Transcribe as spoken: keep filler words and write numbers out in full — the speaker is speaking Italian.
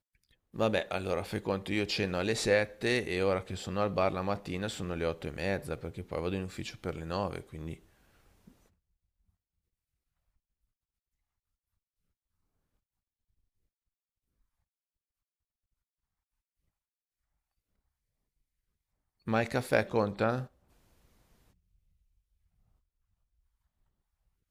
Vabbè, allora fai conto, io ceno alle sette e ora che sono al bar la mattina sono le otto e mezza perché poi vado in ufficio per le nove, quindi... Ma il caffè conta?